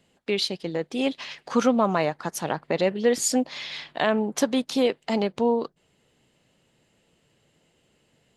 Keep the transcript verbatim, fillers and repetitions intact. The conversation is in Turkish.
bir şekilde değil, kuru mamaya katarak verebilirsin. Em, tabii ki hani bu